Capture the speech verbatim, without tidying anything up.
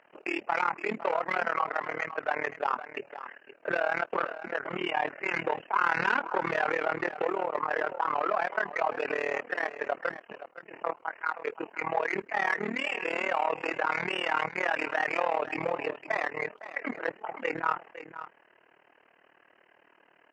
I palazzi intorno erano gravemente danneggiati. La natura mia, essendo sana, come avevano detto loro, ma in realtà non lo è perché ho delle creste dappertutto, perché sono spaccati tutti i muri interni e ho dei danni anche a livello di muri esterni, sempre appena appena.